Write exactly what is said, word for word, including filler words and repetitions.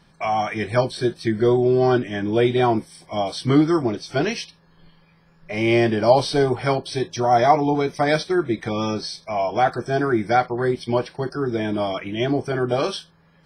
Uh, it helps it to go on and lay down uh, smoother when it's finished. And it also helps it dry out a little bit faster because uh, lacquer thinner evaporates much quicker than uh, enamel thinner does.